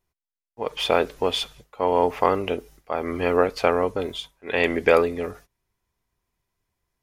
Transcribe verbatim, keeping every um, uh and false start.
The website was co-founded by Meretha Robbins and Amy Bellinger.